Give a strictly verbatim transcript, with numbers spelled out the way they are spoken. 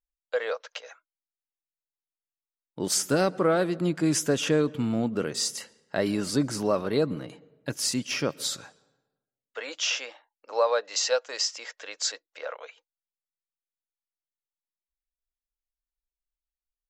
Рётке. Уста праведника источают мудрость, а язык зловредный отсечется. Притчи, глава десятая, стих тридцать первый.